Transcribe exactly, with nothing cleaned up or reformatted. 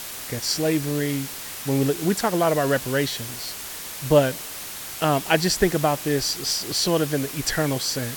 at slavery. When we look, we talk a lot about reparations, but um, I just think about this sort of in the eternal sense.